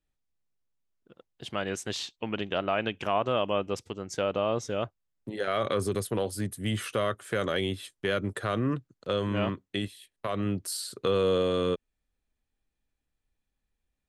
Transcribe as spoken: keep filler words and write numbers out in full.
Ich meine jetzt nicht unbedingt alleine gerade, aber das Potenzial da ist, ja. Ja, also dass man auch sieht, wie stark Fern eigentlich werden kann. Ja. Ähm, ich fand, äh,